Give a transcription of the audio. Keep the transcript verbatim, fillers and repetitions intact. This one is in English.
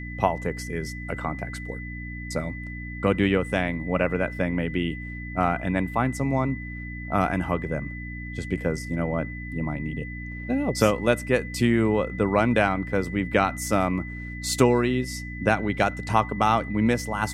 politics is a contact sport. So go do your thing, whatever that thing may be, uh, and then find someone uh, and hug them, just because, you know what, you might need it. So let's get to the rundown, because we've got some stories that we got to talk about. We missed last